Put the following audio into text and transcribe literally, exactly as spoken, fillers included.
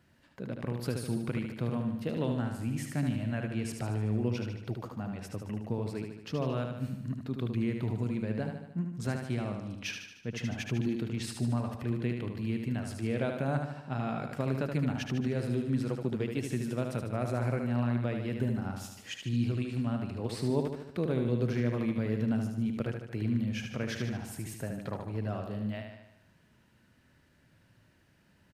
teda procesu, pri ktorom telo na získanie energie spaľuje uložený tuk namiesto glukózy. Čo ale túto dietu hovorí veda? Zatiaľ nič. Väčšina štúdií totiž skúmala vplyv tejto diety na zvieratá a kvalitatívna štúdia s ľuďmi z roku dvetisícdvadsaťdva zahrňala iba jedenásť štíhlych mladých osôb, ktoré ju dodržiavali iba jedenásť dní predtým, než prešli na systém troch jedál denne.